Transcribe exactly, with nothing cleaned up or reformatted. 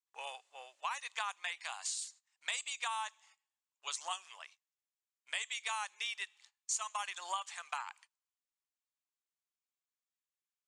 Well, well, why did God make us? Maybe God was lonely. Maybe God needed somebody to love him back.